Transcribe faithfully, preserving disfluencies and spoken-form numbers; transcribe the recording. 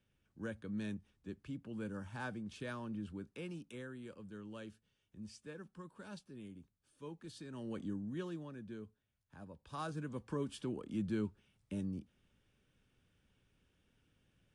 recommend that people that are having challenges with any area of their life, instead of procrastinating, focus in on what you really want to do, have a positive approach to what you do, and the